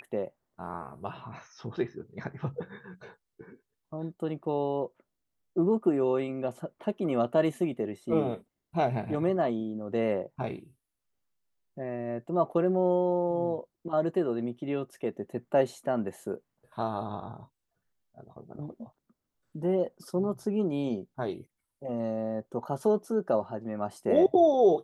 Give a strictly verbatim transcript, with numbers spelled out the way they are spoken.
くて。ああ、まあ、そうですよね、あれは。本当にこう、動く要因が多岐にわたりすぎてるし、うん、はいはいはい、読めないので、はい、えっと、まあ、これも、うん、まあ、ある程度で見切りをつけて撤退したんです。はあ、なるほど、なるほど。で、その次に、はい、えっと、仮想通貨を始めまして。おお、